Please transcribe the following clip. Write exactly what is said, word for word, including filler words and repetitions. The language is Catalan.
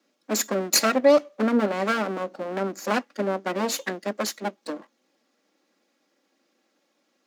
Es conserva una moneda amb el cognom Flat que no apareix en cap escriptor.